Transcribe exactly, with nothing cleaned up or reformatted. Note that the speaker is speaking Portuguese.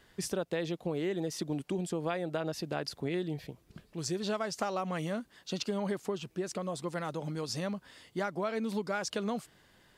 Estratégia com ele nesse segundo turno, o senhor vai andar nas cidades com ele, enfim? Inclusive já vai estar lá amanhã, a gente ganhou um reforço de peso, que é o nosso governador Romeu Zema, e agora nos lugares que ele não...